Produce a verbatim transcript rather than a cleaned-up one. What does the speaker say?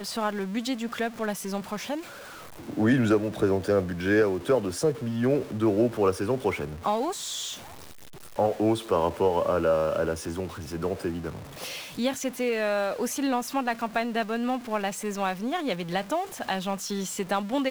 Quel sera le budget du club pour la saison prochaine ? Oui, nous avons présenté un budget à hauteur de cinq millions d'euros pour la saison prochaine. En hausse ? En hausse par rapport à la, à la saison précédente, évidemment. Hier, c'était euh, aussi le lancement de la campagne d'abonnement pour la saison à venir. Il y avait de l'attente à Gentilly. C'est un bon